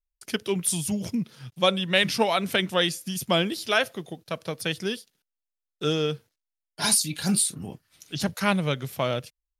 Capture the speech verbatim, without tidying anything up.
Skippt, um zu suchen, wann die Main-Show anfängt, weil ich es diesmal nicht live geguckt habe, tatsächlich. Äh, Was? Wie kannst du nur? Ich habe Karneval gefeiert.